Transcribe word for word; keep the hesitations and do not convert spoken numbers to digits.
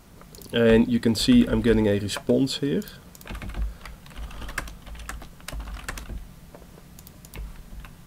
And you can see I'm getting a response here.